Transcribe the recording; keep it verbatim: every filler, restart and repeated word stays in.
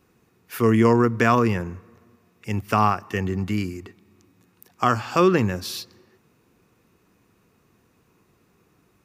for your rebellion in thought and in deed. Our holiness